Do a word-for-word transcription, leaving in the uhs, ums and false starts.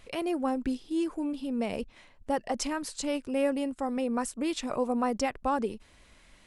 Anyone, be he whom he may, that attempts to take Leoline from me must reach her over my dead body.